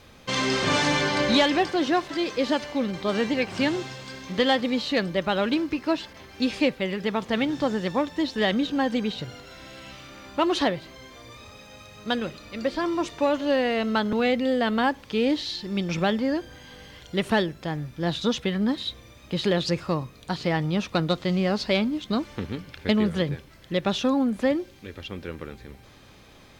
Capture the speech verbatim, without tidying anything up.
Y Alberto Joffre es adjunto de dirección de la División de Paralímpicos y jefe del Departamento de Deportes de la misma división. Vamos a ver, Manuel, empezamos por eh, Manuel Amat, que es minusválido, le faltan las dos piernas, que se las dejó hace años, cuando tenía doce años, ¿no? Uh-huh, en un tren. Le pasó un tren. Le pasó un tren por encima.